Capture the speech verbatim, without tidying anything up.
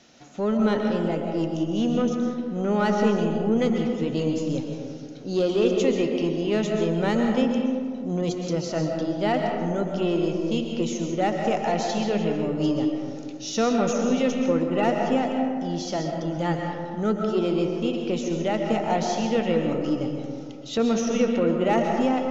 forma en la que vivimos no hace ninguna diferencia, y el hecho de que Dios demande nuestra santidad no quiere decir que su gracia ha sido removida. Somos suyos por gracia y santidad, no quiere decir que su gracia ha sido removida. Somos suyos por gracia